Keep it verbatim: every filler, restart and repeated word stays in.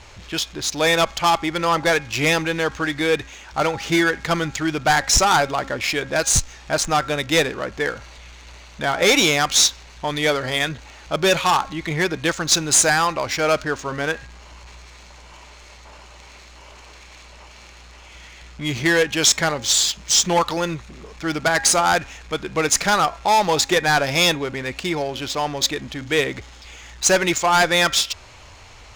just it's laying up top, even though I've got it jammed in there pretty good. I don't hear it coming through the back side like I should. That's that's not going to get it right there. Now eighty amps, on the other hand, a bit hot. You can hear the difference in the sound. I'll shut up here for a minute. You hear it just kind of snorkeling through the backside, but but it's kind of almost getting out of hand with me. The keyhole's just almost getting too big. seventy-five amps.